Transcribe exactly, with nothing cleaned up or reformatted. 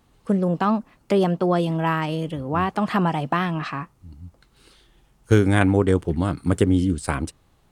คุณลุงต้องเตรียมตัวอย่างไรหรือว่าต้องทำอะไรบ้างอะคะคืองานโมเดลผมอะมันจะมีอยู่สาม